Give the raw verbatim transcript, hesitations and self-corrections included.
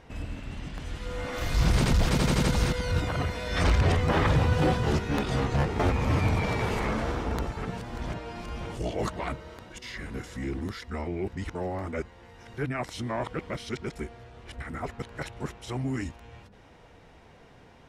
Snel niet meer aan het. De nacht snacht het beste. Dan had het echt voor zo'n moeite.